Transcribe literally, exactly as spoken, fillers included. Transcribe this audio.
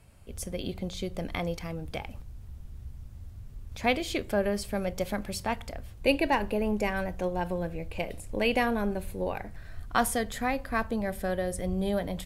so that you can shoot them any time of day. Try to shoot photos from a different perspective. Think about getting down at the level of your kids. Lay down on the floor. Also, try cropping your photos in new and interesting